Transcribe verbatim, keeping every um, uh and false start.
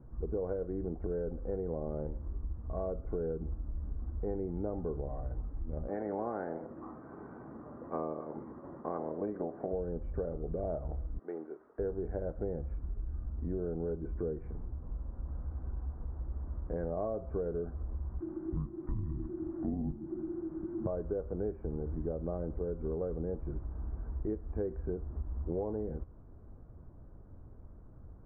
but they'll have even thread, any line, odd thread, any number line. Now, any line um, on a legal four-inch travel dial means that every half inch you're in registration. And an odd threader, by definition, if you got nine threads or eleven inches, it takes it one inch